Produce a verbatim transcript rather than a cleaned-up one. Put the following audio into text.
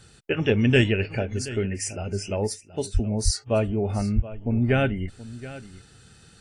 Während der Minderjährigkeit des Königs Ladislaus Postumus war Johann Hunyadi